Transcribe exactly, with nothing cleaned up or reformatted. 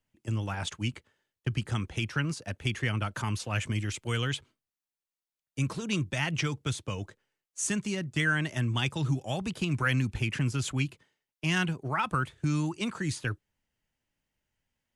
in the last week to become patrons at patreon.com slash major spoilers, including Bad Joke Bespoke, Cynthia, Darren, and Michael, who all became brand new patrons this week, and Robert, who increased their